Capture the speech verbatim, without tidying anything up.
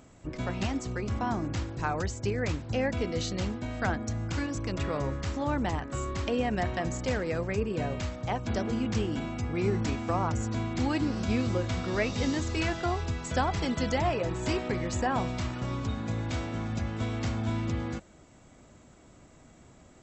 For hands-free phone, power steering, air conditioning, front, cruise control, floor mats, A M F M stereo radio, F W D, rear defrost. Wouldn't you look great in this vehicle? Stop in today and see for yourself.